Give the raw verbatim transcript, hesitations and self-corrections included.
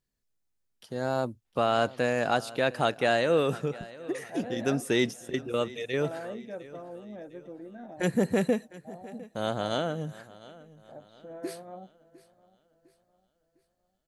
क्या बात है, आज क्या खा के आए हो? अरे एकदम यार, सही सही जवाब दे रहे पढ़ाई करता हूँ ऐसे थोड़ी ना। हो। हाँ हाँ। अच्छा।